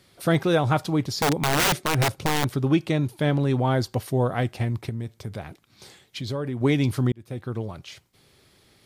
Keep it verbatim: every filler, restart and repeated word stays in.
Frankly, I'll have to wait to see what my wife might have planned for the weekend family-wise before I can commit to that. She's already waiting for me to take her to lunch.